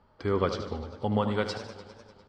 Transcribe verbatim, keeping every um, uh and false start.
되어가지고 어머니가 자,